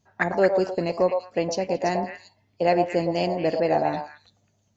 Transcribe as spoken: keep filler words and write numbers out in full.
Ardo ekoizpeneko prentsaketan erabiltzen den berbera da.